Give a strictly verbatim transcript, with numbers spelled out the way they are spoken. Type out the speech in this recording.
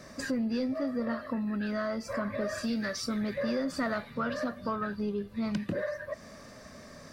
Descendientes de las comunidades campesinas sometidas a la fuerza por los dirigentes.